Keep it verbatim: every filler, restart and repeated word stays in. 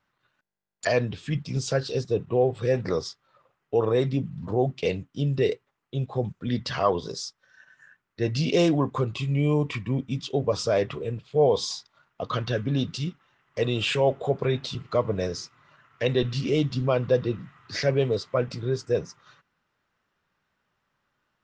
and fittings such as the door handles already broken in the incomplete houses. The D A will continue to do its oversight to enforce accountability and ensure cooperative governance, and the D A demand that the Hlabea municipality residents